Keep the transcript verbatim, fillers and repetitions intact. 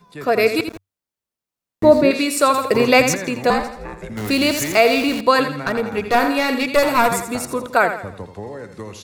खरेदी को baby soft relax teether, Philips L E D bulb आणि ब्रिटानिया लिटल हार्ट्स बिस्कुट काड.